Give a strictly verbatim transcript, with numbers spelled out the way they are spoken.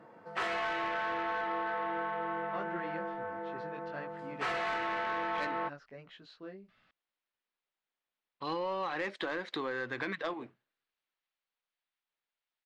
Andre Yefimовich, isn't it time for you to ask anxiously? اه عرفته عرفته ده ده جامد قوي.